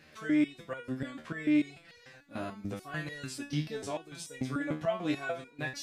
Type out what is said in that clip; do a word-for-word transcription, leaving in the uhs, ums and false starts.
Prix, the Bradford Grand Prix, um, the finance, the deacons, all those things. We're going to probably have next